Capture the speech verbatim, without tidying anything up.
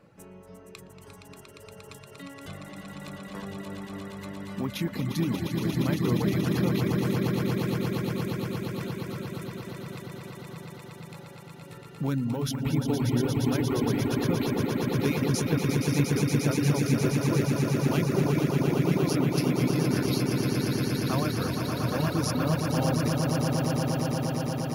What you can do with microwave cooking. When most people use microwave cooking, they instantly think of microwave windows and T V dinners. However, that is not all.